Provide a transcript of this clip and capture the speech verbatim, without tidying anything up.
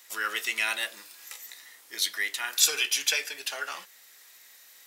for everything on it, and it was a great time. So did you take the guitar down?